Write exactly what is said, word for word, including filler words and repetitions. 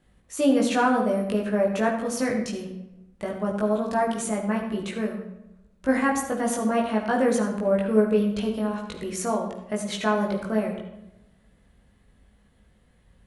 Seeing Estrella there gave her a dreadful certainty that what the little darky said might be true. Perhaps the vessel might have others on board who were being taken off to be sold, as Estrella declared.